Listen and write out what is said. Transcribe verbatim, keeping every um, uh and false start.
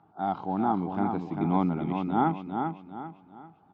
האחרונה מבחינת הסגנון על המשנה.